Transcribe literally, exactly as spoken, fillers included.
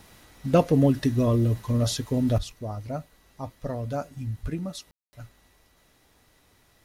Dopo molti gol con la seconda squadra, approda in prima squadra.